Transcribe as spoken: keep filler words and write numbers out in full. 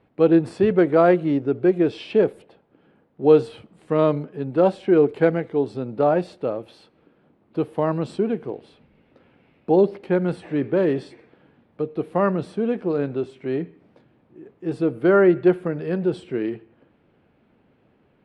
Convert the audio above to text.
But in Ciba-Geigy, the biggest shift was from industrial chemicals and dyestuffs to pharmaceuticals. Both chemistry-based, but the pharmaceutical industry is a very different industry